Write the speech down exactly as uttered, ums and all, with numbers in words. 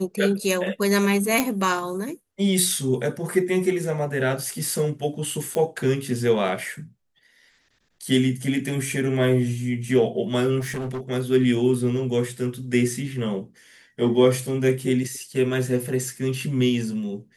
Entendi, é uma coisa mais herbal, né? Isso, é porque tem aqueles amadeirados que são um pouco sufocantes, eu acho. Que ele, que ele tem um cheiro mais de, de ó- mais um cheiro um pouco mais oleoso. Eu não gosto tanto desses, não. Eu gosto um daqueles que é mais refrescante mesmo.